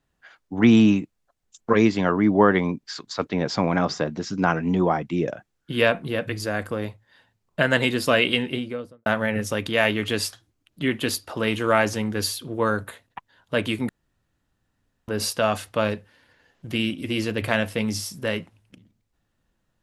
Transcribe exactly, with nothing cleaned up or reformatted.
rephrasing or rewording something that someone else said. This is not a new idea. Yep, yep, exactly. And then he just like he he goes on that rant. It's like, yeah, you're just you're just plagiarizing this work. Like you can this stuff, but the these are the kind of things that